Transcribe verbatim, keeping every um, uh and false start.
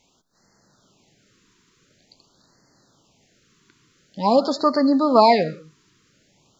А это что-то не бываю.